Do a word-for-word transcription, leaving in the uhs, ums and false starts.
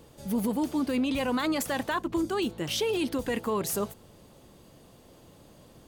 w w w punto emilia romagna startup punto it. Scegli il tuo percorso.